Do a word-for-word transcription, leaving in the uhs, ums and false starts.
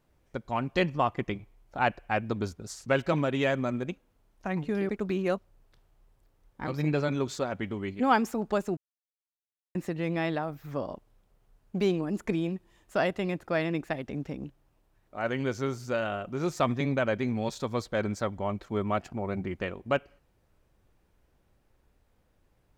the content marketing at, at the business. Welcome, Maria and Nandini. Thank you. Happy to be here. Nandini doesn't look so happy to be here. No, I'm super, super. Considering I love uh, being on screen. So I think it's quite an exciting thing. I think this is uh, this is something that I think most of us parents have gone through much more in detail. But